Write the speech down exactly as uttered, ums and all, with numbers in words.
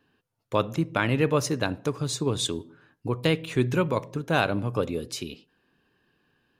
ପଦୀ ପାଣିରେ ବସି ଦାନ୍ତ ଘଷୁ ଘଷୁ ଗୋଟାଏ କ୍ଷୁଦ୍ର ବକ୍ତୃତା ଆରମ୍ଭ କରିଅଛି ।